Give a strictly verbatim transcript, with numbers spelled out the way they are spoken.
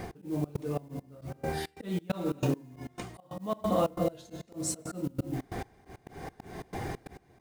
İmam devamında. Ey yavrucuğum, ahmak arkadaşlarından sakın.